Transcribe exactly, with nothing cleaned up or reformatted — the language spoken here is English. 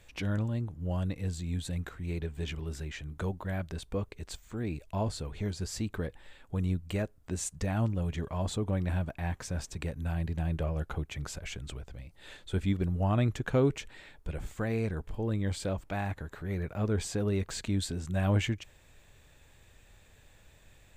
journaling. One is using creative visualization. Go grab this book. It's free. Also, here's a secret. When you get this download, you're also going to have access to get ninety-nine dollar coaching sessions with me. So if you've been wanting to coach, but afraid or pulling yourself back or created other silly excuses, now is your